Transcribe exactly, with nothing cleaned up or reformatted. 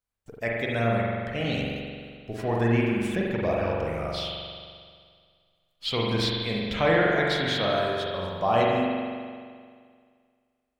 the economic pain before they'd even think about helping us. So this entire exercise of Biden